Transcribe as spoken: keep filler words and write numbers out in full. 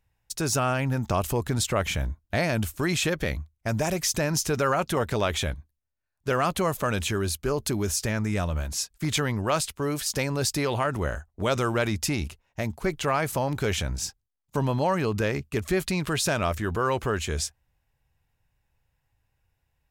design and thoughtful construction, and free shipping, and that extends to their outdoor collection. Their outdoor furniture is built to withstand the elements, featuring rust-proof stainless steel hardware, weather-ready teak, and quick-dry foam cushions. For Memorial Day, get fifteen percent off your Burrow purchase